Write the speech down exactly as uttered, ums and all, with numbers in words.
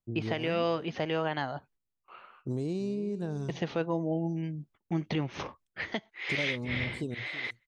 y Ya, salió, y salió ganador. mira, Ese fue como un, un triunfo. claro, me imagino.